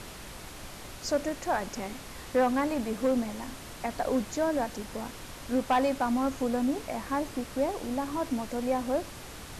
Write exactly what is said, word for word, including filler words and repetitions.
চতুৰ্থ অধ্যায় ৰঙালী বিহুৰ মেলা এটা উজ্জ্বল ৰাতিপুৱা ৰূপালী পামৰ ফুলনি এহাল শিশুৱে উলাহত মতলীয়া হৈ